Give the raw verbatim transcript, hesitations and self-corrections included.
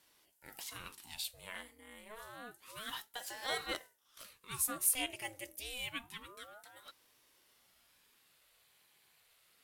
يشبهنا يا بس هذا بس سيرك أنت تجيب